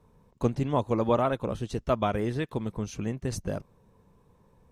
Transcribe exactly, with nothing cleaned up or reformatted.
Continuò a collaborare con la società barese come consulente esterno.